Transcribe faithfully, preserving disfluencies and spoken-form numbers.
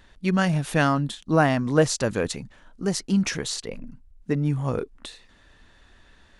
You may have found lamb less diverting, less interesting than you hoped.